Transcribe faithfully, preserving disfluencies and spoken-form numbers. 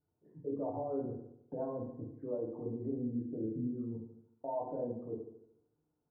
it's a hard balance to strike when you're getting used to this new offense with